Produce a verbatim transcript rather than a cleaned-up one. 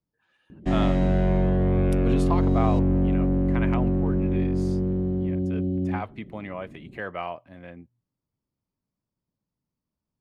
Um, but just talk about, you know, kind of how important it is, you know, to, to have people in your life that you care about, and then